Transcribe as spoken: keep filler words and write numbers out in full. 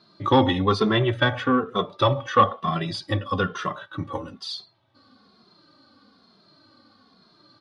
Jacobi was a manufacturer of dump truck bodies and other truck components.